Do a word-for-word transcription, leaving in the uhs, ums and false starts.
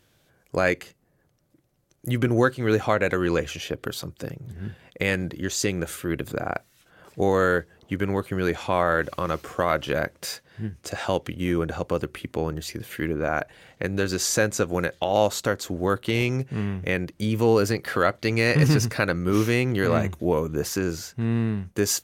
Like, you've been working really hard at a relationship or something, mm-hmm. and you're seeing the fruit of that. Or you've been working really hard on a project mm-hmm. to help you and to help other people, and you see the fruit of that. And there's a sense of when it all starts working mm. and evil isn't corrupting it, it's just kind of moving. You're mm. like, whoa, this is, mm. this